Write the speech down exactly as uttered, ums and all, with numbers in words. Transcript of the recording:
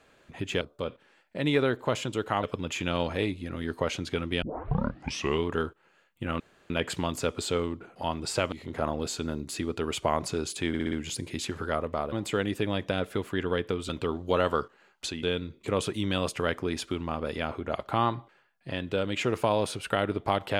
hit you up. But any other questions or comments and let you know, hey, you know, your question's going to be on episode or, you know, next month's episode on the seventh. You can kind of listen and see what the response is to, just in case you forgot about it. Or anything like that, feel free to write those in or whatever. So then you can also email us directly, spoonmob at yahoo dot com. And uh, make sure to follow, subscribe to the podcast.